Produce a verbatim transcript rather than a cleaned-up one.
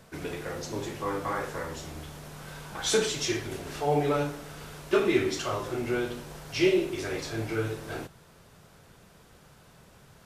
milligrams multiplied by one thousand. I substitute them in the formula. W is twelve hundred, G is eight hundred, and